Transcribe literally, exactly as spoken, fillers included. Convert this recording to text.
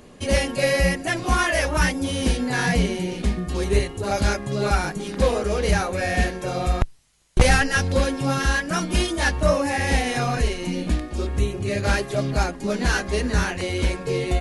Choka kuna tena rengi